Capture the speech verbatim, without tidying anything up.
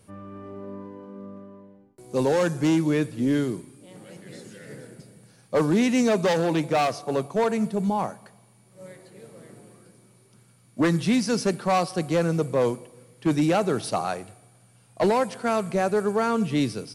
The Lord be with you. And with your spirit. A reading of the Holy Gospel according to Mark. Lord, to you, Lord. When Jesus had crossed again in the boat to the other side, a large crowd gathered around Jesus,